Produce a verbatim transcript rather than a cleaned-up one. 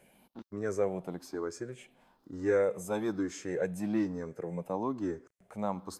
Меня зовут Алексей Васильевич. Я заведующий отделением травматологии. К нам поступил